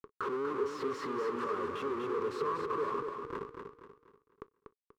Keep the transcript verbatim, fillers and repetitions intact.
Clear the C C M five G with a soft drop.